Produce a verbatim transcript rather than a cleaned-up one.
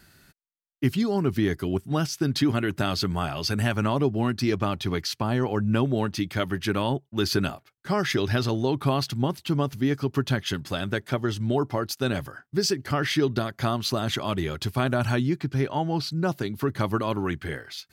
If you own a vehicle with less than two hundred thousand miles and have an auto warranty about to expire or no warranty coverage at all, listen up. CarShield has a low-cost month-to-month vehicle protection plan that covers more parts than ever. Visit carshield dot com slash audio to find out how you could pay almost nothing for covered auto repairs.